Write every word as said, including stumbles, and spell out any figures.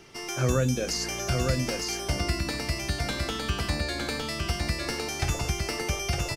Horrendous. Horrendous.